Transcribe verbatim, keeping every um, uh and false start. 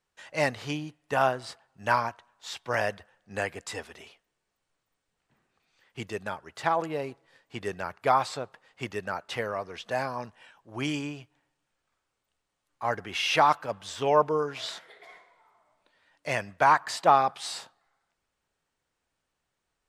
And he does not spread negativity. He did not retaliate. He did not gossip. He did not tear others down. We are to be shock absorbers and backstops